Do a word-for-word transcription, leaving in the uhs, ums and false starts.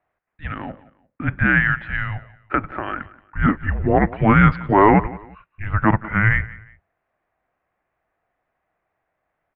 you know, a day or two at a time. Yeah, if you want to play as Cloud, you either gotta pay